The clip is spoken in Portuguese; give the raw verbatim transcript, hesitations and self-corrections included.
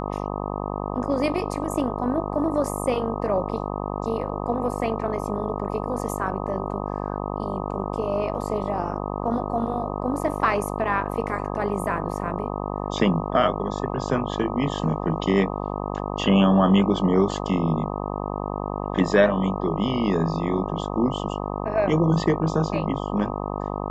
Inclusive, tipo assim, como, como você entrou? Que, que, como você entrou nesse mundo? Por que, que você sabe tanto? E por que, ou seja, como, como, como você faz pra ficar atualizado, sabe? Sim. Ah, eu comecei prestando serviço, né? Porque tinham amigos meus que fizeram mentorias e outros cursos, uhum. E eu comecei a prestar Sim. serviço, né?